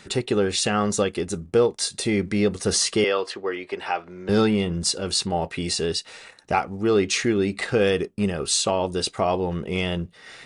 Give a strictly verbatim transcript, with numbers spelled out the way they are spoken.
particular sounds like it's built to be able to scale to where you can have millions of small pieces that really truly could, you know, solve this problem. And